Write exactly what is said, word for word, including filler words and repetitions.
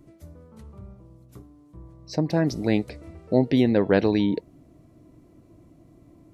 Sometimes Link won't be in the readily